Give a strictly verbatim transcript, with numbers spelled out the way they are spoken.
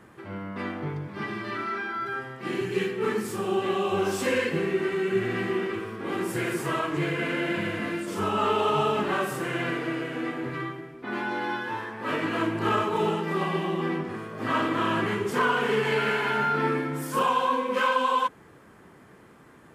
이 기쁜 소식을 온 세상에 전하세. 환난과 고통 당하는 자에게